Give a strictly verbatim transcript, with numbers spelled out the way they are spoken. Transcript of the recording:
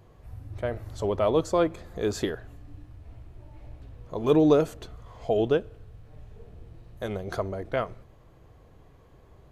Okay, so what that looks like is here. A little lift, hold it, and then come back down.